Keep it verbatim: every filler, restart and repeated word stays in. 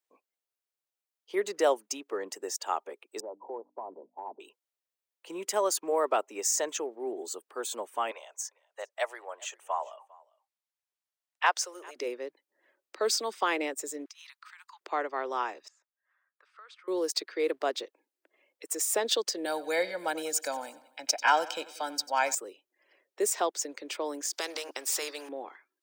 Here to delve deeper into this topic is our correspondent, Abby. Can you tell us more about the essential rules of personal finance that everyone should follow? Absolutely, David. Personal finance is indeed a critical part of our lives. The first rule is to create a budget. It's essential to know where your money is going and to allocate funds wisely. This helps in controlling spending and saving more.